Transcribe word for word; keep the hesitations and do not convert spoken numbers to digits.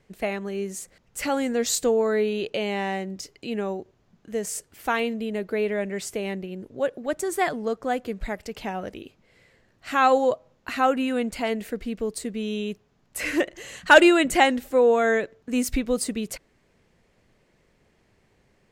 families telling their story and, you know, this finding a greater understanding. What what does that look like in practicality? How how do you intend for people to be how do you intend for these people to be t-